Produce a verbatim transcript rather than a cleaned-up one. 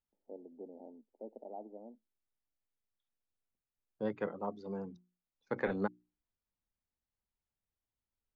اللي الدنيا هم فاكر ألعاب زمان. فاكر ألعاب زمان. فاكر إن